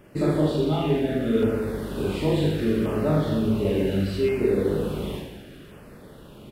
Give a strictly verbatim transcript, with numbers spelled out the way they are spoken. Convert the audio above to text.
C'est pas forcément les mêmes euh, choses que, par exemple, si on nous dit à l'énoncé que